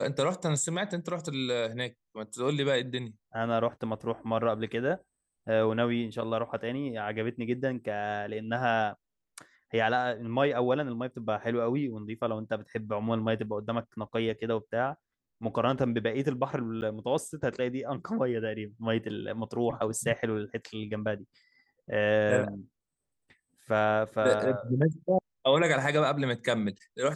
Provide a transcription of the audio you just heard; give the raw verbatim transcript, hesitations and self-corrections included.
انت رحت، انا سمعت انت رحت ال- هناك، ما تقول لي بقى ايه الدنيا. انا رحت مطروح مره قبل كده. آه، وناوي ان شاء الله اروحها تاني. عجبتني جدا ك... لانها هي على المي. اولا المي بتبقى حلوه قوي ونظيفه، لو انت بتحب عموما المي تبقى قدامك نقيه كده وبتاع. مقارنه ببقيه البحر المتوسط هتلاقي دي انقى ميه تقريبا، ميه المطروح او الساحل والحته اللي جنبها دي. آم، ف ف ب- بالمناسبة اقول لك على حاجه بقى قبل ما تكمل. رحت